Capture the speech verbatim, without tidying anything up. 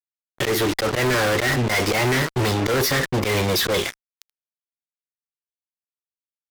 Resultó ganadora Dayana Mendoza de Venezuela.